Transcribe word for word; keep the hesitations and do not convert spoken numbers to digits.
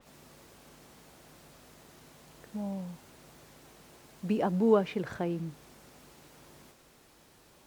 כמו ביעבוע של חיים.